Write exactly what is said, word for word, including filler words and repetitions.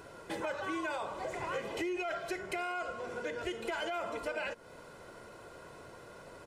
فينا الكيلو السكر بست آلاف وسبعمية